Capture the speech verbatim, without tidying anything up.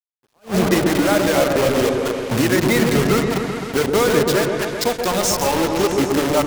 aynı belirlerle yargılanıyor, birebir görür ve böylece çok daha sağlıklı hükümler